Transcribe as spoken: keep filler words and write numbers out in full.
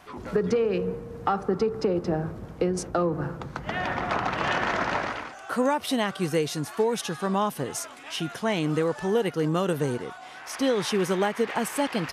The day of the dictator is over. Corruption accusations forced her from office. She claimed they were politically motivated. Still, she was elected a second